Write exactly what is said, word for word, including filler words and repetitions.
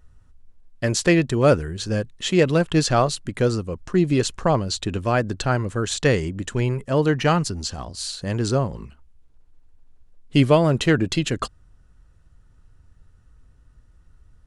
and stated to others that she had left his house because of a previous promise to divide the time of her stay between Elder Johnson's house and his own. He volunteered to teach a class